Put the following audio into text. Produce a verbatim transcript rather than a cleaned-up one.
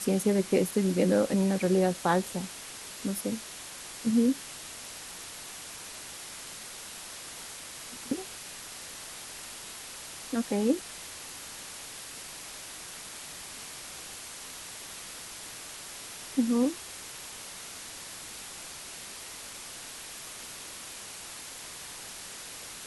conciencia de que estoy viviendo en una realidad falsa, no sé. Ujú, ujú, ok, ujú,